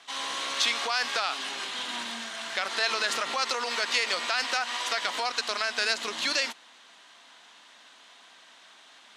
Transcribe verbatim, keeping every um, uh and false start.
cinquanta, cartello destra quattro, lunga tieni, ottanta, stacca forte, tornante a destro, chiude in